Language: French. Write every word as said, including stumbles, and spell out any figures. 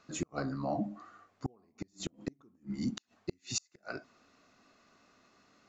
naturellement pour les questions économiques et fiscales.